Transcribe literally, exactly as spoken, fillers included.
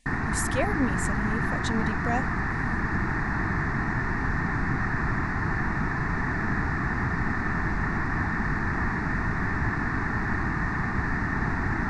You scared me, said he, fetching a deep breath.